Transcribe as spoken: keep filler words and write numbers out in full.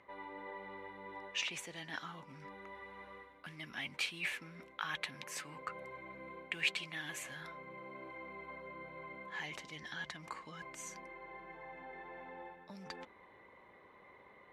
Schließe deine Augen und nimm einen tiefen Atemzug durch die Nase. Halte den Atem kurz und